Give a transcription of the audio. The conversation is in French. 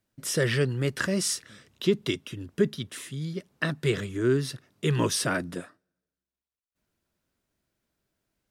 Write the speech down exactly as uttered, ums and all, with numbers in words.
sa jeune maîtresse, qui était une petite fille impérieuse et maussade.